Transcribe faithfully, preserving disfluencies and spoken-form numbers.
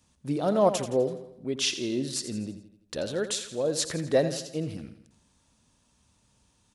The unutterable, which is in the desert, was condensed in him.